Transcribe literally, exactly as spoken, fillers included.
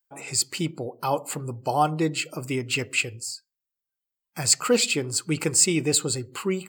his people out from the bondage of the Egyptians. As Christians, we can see this was a precursor